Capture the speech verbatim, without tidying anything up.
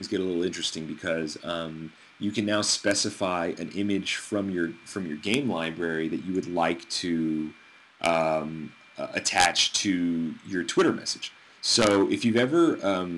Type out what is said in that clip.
get a little interesting because um, you can now specify an image from your from your game library that you would like to um, uh, attach to your Twitter message. So if you've ever um,